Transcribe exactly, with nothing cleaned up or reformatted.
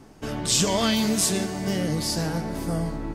joins in this anthem.